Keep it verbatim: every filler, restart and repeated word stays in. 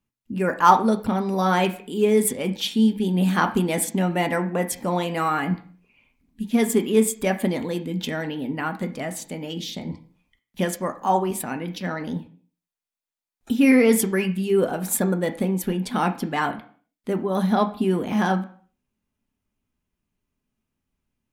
Your outlook on life is achieving happiness no matter what's going on, because it is definitely the journey and not the destination, because we're always on a journey. Here is a review of some of the things we talked about that will help you have